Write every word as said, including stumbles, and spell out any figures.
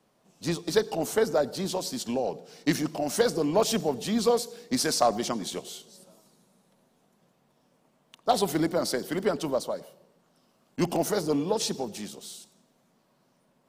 Jesus, he said, confess that Jesus is Lord. If you confess the Lordship of Jesus, he says salvation is yours. That's what Philippians said. Philippians two verse five. You confess the Lordship of Jesus.